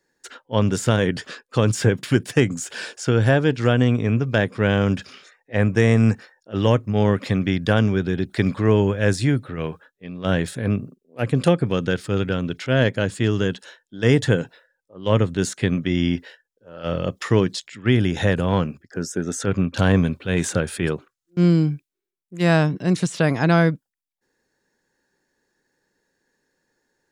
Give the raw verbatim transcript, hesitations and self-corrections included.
on the side concept with things. So have it running in the background, and then a lot more can be done with it. It can grow as you grow in life. And I can talk about that further down the track. I feel that later, a lot of this can be uh, approached really head on, because there's a certain time and place, I feel. Mm. Yeah, interesting. I know